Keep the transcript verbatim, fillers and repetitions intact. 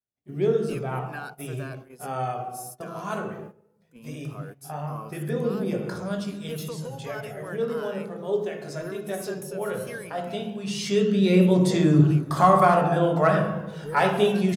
It really is about the, uh, the lottery, the, uh, the ability to be a conscientious objector. I really want to promote that because I think that's important. I think we should be able to carve out a middle ground. I think you